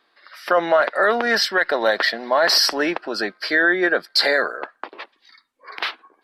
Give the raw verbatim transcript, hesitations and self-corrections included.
From my earliest recollection, my sleep was a period of terror.